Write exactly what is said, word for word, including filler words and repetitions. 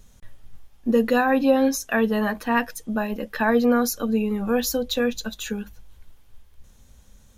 The Guardians are then attacked by the Cardinals of the Universal Church of Truth.